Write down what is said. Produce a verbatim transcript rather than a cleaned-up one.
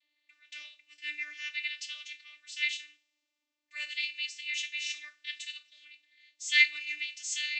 Adult with whom you're having an intelligent conversation. Brevity means that you should be short and to the point. Say what you mean to say.